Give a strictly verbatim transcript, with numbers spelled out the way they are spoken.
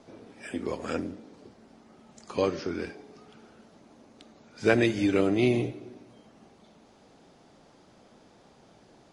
یعنی واقعا کار شده. زن ایرانی